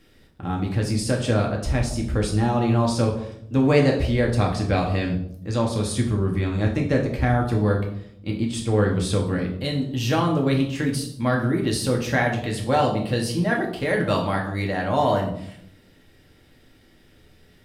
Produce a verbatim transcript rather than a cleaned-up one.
um, because he's such a, a testy personality, and also the way that Pierre talks about him is also super revealing. I think that the character work in each story was so great. And Jean, the way he treats Marguerite is so tragic as well, because he never cared about Marguerite at all. And